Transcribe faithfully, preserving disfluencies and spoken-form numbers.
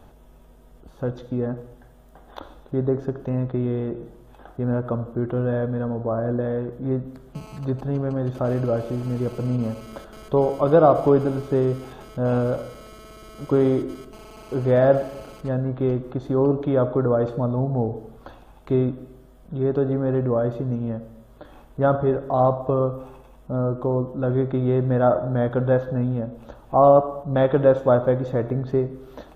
Search किया है तो ये देख सकते हैं कि ये ये मेरा कंप्यूटर है, मेरा मोबाइल है, ये जितनी में मेरी सारी डिवाइसेस मेरी अपनी हैं। तो अगर आपको इधर से आ, कोई गैर यानी कि किसी और की आपको डिवाइस मालूम हो कि ये तो जी मेरी डिवाइस ही नहीं है, या फिर आप आ, को लगे कि ये मेरा मैक एड्रेस नहीं है, आप मैक एड्रेस वाईफाई की सेटिंग से